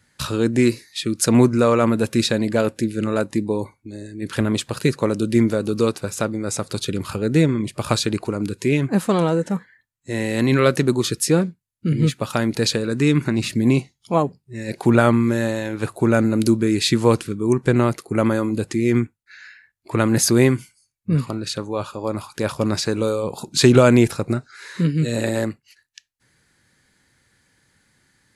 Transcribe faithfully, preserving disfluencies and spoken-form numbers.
חרדי שהוא צמוד לעולם הדתי שאני גרתי ונולדתי בו מבחינה משפחתית, כל הדודים והדודות והסבים והסבתות שלי הם חרדים, המשפחה שלי כולם דתיים. איפה נולדת? אני נולדתי בגוש עציון, משפחה עם תשע ילדים, אני שמיני. וואו. כולם וכולן למדו בישיבות ובאולפנות, כולם היום דתיים, כולם נשואים. נכון, לשבוע האחרון, אחותי האחרונה שהיא לא אני התחתנה.